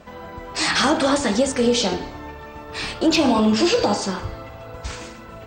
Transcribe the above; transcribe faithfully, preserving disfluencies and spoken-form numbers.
Հա դու ասա ես կհիշեմ։ Ինչ եմ անում, շուշուտ ասա։